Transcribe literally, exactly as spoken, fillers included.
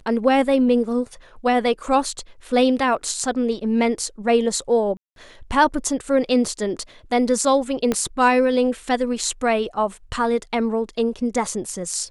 and where they mingled, where they crossed, flamed out suddenly immense, rayless orb, palpitant for an instant, then dissolving in spiraling, feathery spray of pallid emerald incandescences.